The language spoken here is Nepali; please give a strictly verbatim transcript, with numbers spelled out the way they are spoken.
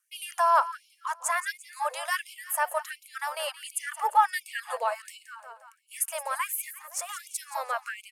त अचानक मोड्युलर भान्सा कोठा बनाउने विचार पो गर्न थाल्नु भयो त। यसले मलाई साँच्चै अचम्ममा पार्यो।